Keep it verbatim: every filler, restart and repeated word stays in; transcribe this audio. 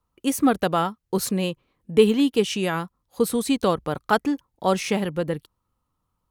اس مرتبہ اس نے دہلی کے شیعہ خصوصی طور پر قتل اور شہر بدر